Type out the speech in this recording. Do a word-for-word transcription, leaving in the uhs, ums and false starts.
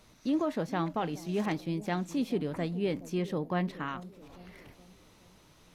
英国首相鲍里斯·约翰逊将继续留在医院接受观察。